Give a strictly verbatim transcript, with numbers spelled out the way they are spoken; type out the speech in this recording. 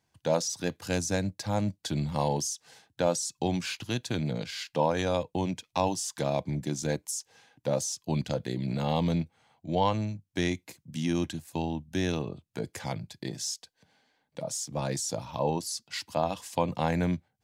das Repräsentantenhaus, das umstrittene Steuer- und Ausgabengesetz, das unter dem Namen One Big Beautiful Bill bekannt ist. Das Weiße Haus sprach von einem